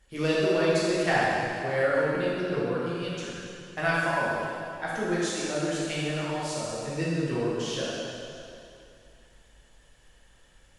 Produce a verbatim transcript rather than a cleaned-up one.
He led the way to the cabin, where, opening the door, he entered, and I followed, after which the others came in also, and then the door was shut.